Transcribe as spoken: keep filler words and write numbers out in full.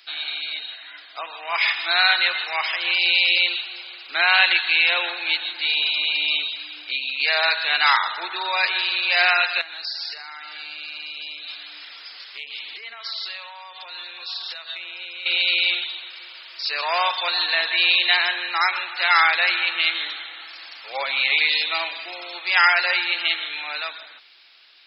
الرحمن الرحيم مالك يوم الدين إياك نعبد وإياك نستعين اهدنا الصراط المستقيم صراط الذين أنعمت عليهم غير المغضوب عليهم ولا